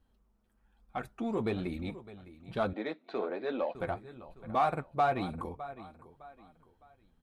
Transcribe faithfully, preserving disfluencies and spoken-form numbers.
Arturo Bellini, già direttore dell'opera Barbarigo.